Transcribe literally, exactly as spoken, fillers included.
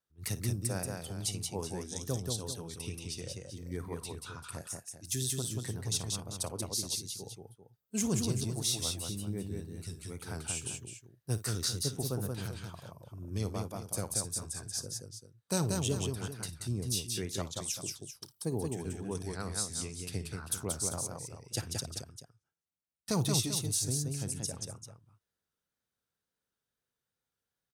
你可能在通勤或者移动的时候都会听一些音乐或者听 podcast， 也就是说你可能会想办法找点事情做。如果你今天不喜欢听音乐的人，你可能就会看书。那可惜这部分的探讨没有办法在我身上产生，但我认为它肯定有其对照之处。这个我觉得如果等一下有时间可以拿出来稍微讲讲讲讲。但我就先从声音开始讲讲吧。